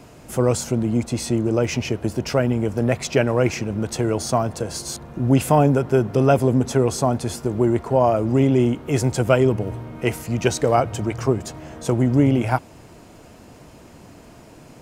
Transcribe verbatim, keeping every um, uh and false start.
For us from the U T C relationship is the training of the next generation of material scientists. We find that the, the level of material scientists that we require really isn't available if you just go out to recruit. So we really have